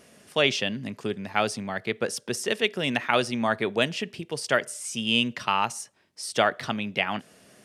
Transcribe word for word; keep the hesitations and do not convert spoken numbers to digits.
inflation, including the housing market, but specifically in the housing market, when should people start seeing costs start coming down?